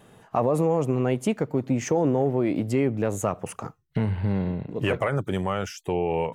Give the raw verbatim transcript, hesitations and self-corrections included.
а возможно найти какую-то еще новую идею для запуска. Угу. Вот Я так. правильно понимаю, что